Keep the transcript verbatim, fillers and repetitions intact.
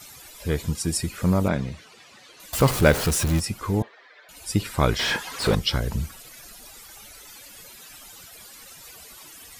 rächen sie sich von alleine. Doch bleibt das Risiko, sich falsch zu entscheiden.